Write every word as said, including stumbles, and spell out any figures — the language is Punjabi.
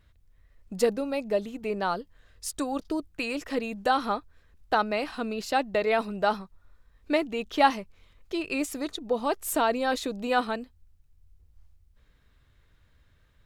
ਜਦੋਂ ਮੈਂ ਗਲੀ ਦੇ ਨਾਲ ਸਟੋਰ ਤੋਂ ਤੇਲ ਖ਼ਰੀਦਦਾ ਹਾਂ ਤਾਂ ਮੈਂ ਹਮੇਸ਼ਾ ਡਰਿਆ ਹੁੰਦਾ ਹਾਂ। ਮੈਂ ਦੇਖਿਆ ਹੈ ਕੀ ਇਸ ਵਿੱਚ ਬਹੁਤ ਸਾਰੀਆਂ ਅਸ਼ੁੱਧੀਆਂ ਹਨ।